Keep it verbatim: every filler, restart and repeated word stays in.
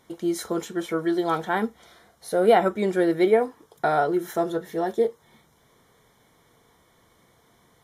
these clone troopers for a really long time. So yeah, I hope you enjoy the video. Uh, leave a thumbs up if you like it.